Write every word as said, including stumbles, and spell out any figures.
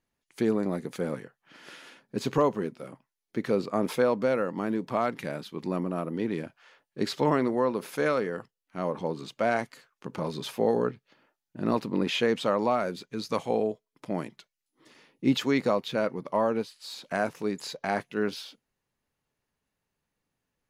feeling like a failure. It's appropriate, though, because on Fail Better, my new podcast with Lemonada Media, exploring the world of failure, how it holds us back, propels us forward, and ultimately shapes our lives, is the whole point. Each week I'll chat with artists, athletes, actors,